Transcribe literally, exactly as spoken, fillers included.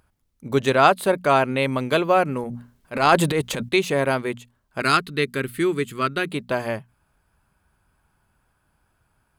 ਗੁਜਰਾਤ ਸਰਕਾਰ ਨੇ ਮੰਗਲਵਾਰ ਨੂੰ ਰਾਜ ਦੇ ਛੱਤੀ ਸ਼ਹਿਰਾਂ ਵਿੱਚ ਰਾਤ ਦੇ ਕਰਫਿਊ ਵਿੱਚ ਵਾਧਾ ਕੀਤਾ ਹੈ।